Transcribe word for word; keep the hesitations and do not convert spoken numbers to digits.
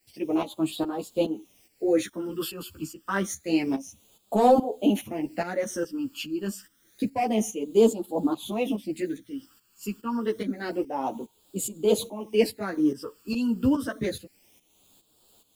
os tribunais constitucionais têm hoje como um dos seus principais temas como enfrentar essas mentiras, que podem ser desinformações, no sentido de que se toma um determinado dado e se descontextualiza e induz a pessoa